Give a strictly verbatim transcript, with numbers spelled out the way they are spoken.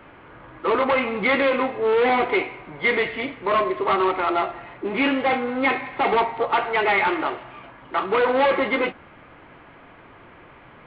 loolu mooy ngëneelu woote jëme ci borom bi subhanahu wa taala ngir nga ñag sa bopp ak ña ngay àndal ndax booy woote jëme